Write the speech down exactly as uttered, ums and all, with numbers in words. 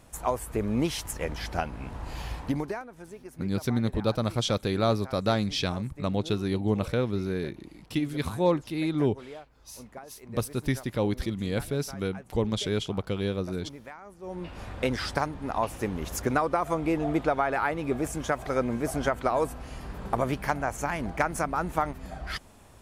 אני יוצא מנקודת הנחה שהתהילה הזאת עדיין שם, למרות שזה ארגון אחר, וזה כביכול כאילו בסטטיסטיקה הוא התחיל מאפס, וכל מה שיש לו בקריירה זה... entstanden aus dem Nichts. Genau davon gehen mittlerweile einige Wissenschaftlerinnen und Wissenschaftler aus. Aber wie kann das sein? Ganz am Anfang